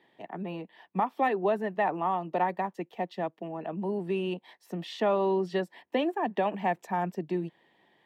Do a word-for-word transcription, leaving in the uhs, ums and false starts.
I mean, my flight wasn't that long, but I got to catch up on a movie, some shows, just things I don't have time to do.